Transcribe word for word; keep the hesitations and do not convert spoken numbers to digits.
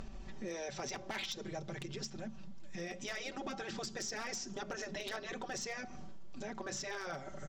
É, fazia parte da Brigada Paraquedista, né? É, e aí no Batalhão de Forças Especiais me apresentei em janeiro e comecei a, né, comecei a